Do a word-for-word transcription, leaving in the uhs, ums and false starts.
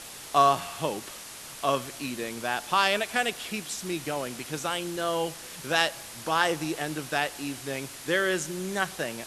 a hope of eating that pie. And it kind of keeps me going because I know that by the end of that evening, there is nothing